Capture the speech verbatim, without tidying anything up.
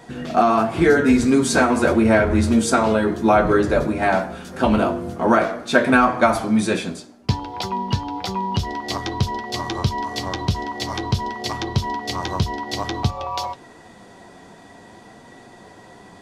uh, hear these new sounds that we have, these new sound li libraries that we have coming up. All right, checking out Gospel Musicians.